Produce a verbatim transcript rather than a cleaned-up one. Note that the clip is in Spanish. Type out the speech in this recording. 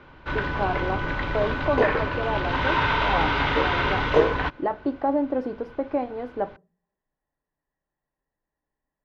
picarla. Puedes coger cualquiera de las dos. La picas en trocitos pequeños, la